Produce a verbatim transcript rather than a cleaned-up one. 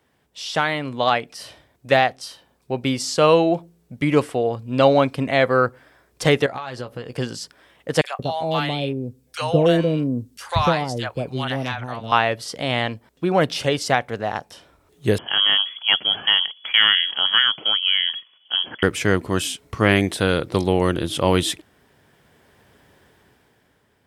shining light that will be so beautiful no one can ever take their eyes off it, because it's, it's like an almighty, almighty golden, golden prize, prize that we, we want to have, have in our lives, and we want to chase after that. Yes. Scripture, of course, praying to the Lord is always